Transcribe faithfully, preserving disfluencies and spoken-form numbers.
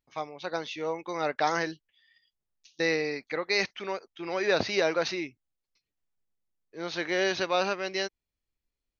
famosa canción con Arcángel, de, creo que es Tú no, tú no vives así, algo así. No sé qué se pasa pendiente.